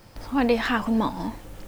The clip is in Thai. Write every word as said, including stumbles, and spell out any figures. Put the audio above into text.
สวัสดีค่ะคุณหมอ